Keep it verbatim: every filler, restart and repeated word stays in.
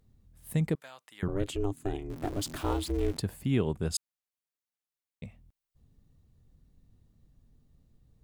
Think about the original thing that was causing you to feel this.